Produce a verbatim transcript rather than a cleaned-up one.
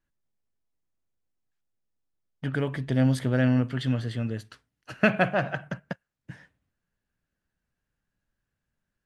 Yo creo que tenemos que ver en una próxima sesión de esto.